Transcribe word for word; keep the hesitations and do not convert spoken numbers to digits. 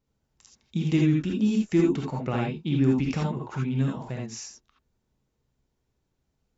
If they repeatedly fail to comply, it will become a criminal offense.